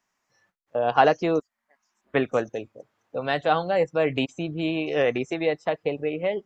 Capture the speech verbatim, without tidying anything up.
अ, हालांकि उस- बिल्कुल बिल्कुल। तो मैं चाहूंगा इस बार डीसी भी डीसी भी अच्छा खेल रही है।